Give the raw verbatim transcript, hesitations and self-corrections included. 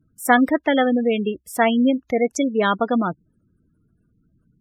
സംഘത്തലവനുവേണ്ടി സൈന്യം തിരച്ചിൽ വ്യാപകമാക്കി.